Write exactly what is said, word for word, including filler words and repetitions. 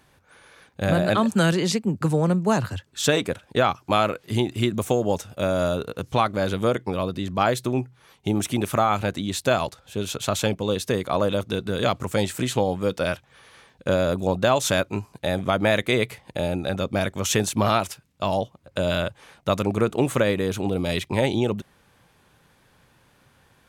Uh, maar een ambtenaar is ik gewoon een burger. Zeker, ja. Maar hier bijvoorbeeld uh, het plak waar ze werken, er altijd iets bij doen. Hier misschien de vraag net die je stelt. Zo, zo simpel is het. Alleen de, de ja, provincie Friesland wordt er uh, gewoon deel zetten. En wij merken ik, en, en dat merken we sinds maart al, uh, dat er een groot onvrede is onder de mensen. Hè? Hier op de